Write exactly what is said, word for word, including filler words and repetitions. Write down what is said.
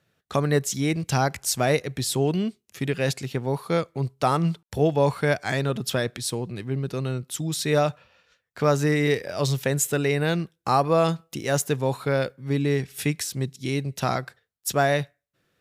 kommen jetzt jeden Tag zwei Episoden für die restliche Woche und dann pro Woche ein oder zwei Episoden. Ich will mir da nicht zu sehr quasi aus dem Fenster lehnen, aber die erste Woche will ich fix mit jedem Tag zwei